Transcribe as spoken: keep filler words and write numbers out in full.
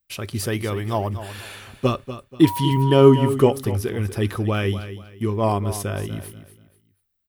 like you say, going on. But if you know you've got things that are going to take away your armor save,